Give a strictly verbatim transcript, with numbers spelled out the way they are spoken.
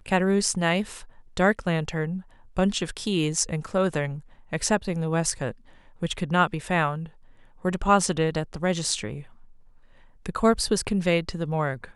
Caderousse knife, dark lantern, bunch of keys, and clothing, excepting the waistcoat, which could not be found, were deposited at the registry. The corpse was conveyed to the morgue.